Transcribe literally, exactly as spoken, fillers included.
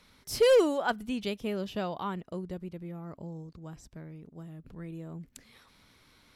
two of the D J Kayla Show on O W W R Old Westbury Web Radio.